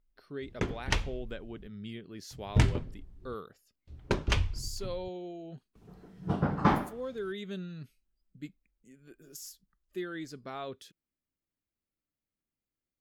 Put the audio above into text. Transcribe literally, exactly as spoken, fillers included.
create a black hole that would immediately swallow up the Earth. So, before there even be theories about